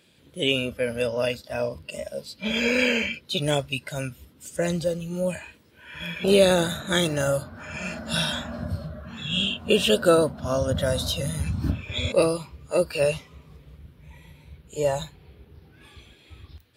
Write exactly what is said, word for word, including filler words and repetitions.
didn't even realize that outcasts did not become friends anymore. Yeah, I know. You should go apologize to him. Well, okay. Yeah.